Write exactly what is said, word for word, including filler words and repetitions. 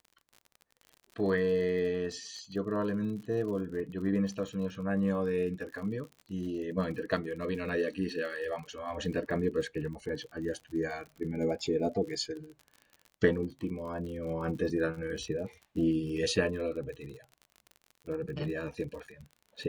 Pues yo probablemente volver. Yo viví en Estados Unidos un año de intercambio y, bueno, intercambio, no vino nadie aquí, se, vamos, vamos intercambio, pero es que yo me fui allí a estudiar primero de bachillerato, que es el penúltimo año antes de ir a la universidad, y ese año lo repetiría, lo repetiría al cien por ciento. Sí,